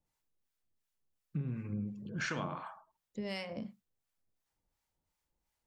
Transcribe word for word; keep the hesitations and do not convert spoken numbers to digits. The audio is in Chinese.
嗯，是吗？对，